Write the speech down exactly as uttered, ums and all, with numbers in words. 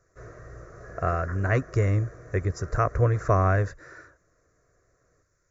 uh, night game against the top twenty-five.